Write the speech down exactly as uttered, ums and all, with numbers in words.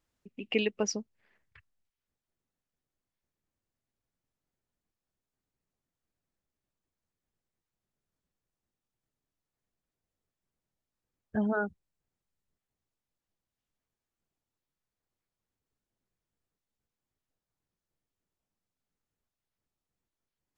¿Y qué le pasó? Ajá.